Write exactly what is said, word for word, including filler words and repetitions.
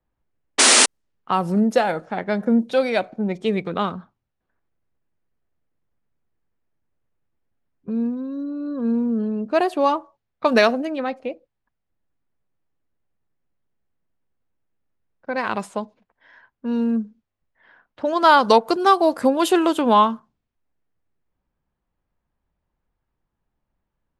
아, 문자 역할. 약간 금쪽이 같은 느낌이구나. 음, 음, 음. 그래, 좋아. 그럼 내가 선생님 할게. 그래, 알았어. 음, 동훈아, 너 끝나고 교무실로 좀 와.